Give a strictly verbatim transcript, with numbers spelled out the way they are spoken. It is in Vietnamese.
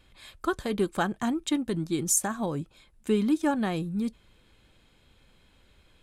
có thể được phản ánh trên bình diện xã hội. Vì lý do này, như